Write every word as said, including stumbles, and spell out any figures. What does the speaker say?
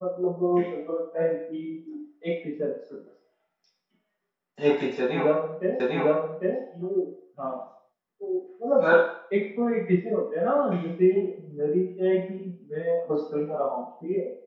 मतलब मेरे को लगता है कि एक टीचर है सिर्फ। एक टीचर ही पूजा बनते हैं पूजा बनते हैं वो। हाँ तो मतलब और एक तो एक टीचर होते हैं ना, जैसे मेरी क्या है कि मैं हॉस्टल में रहा हूँ, ठीक है।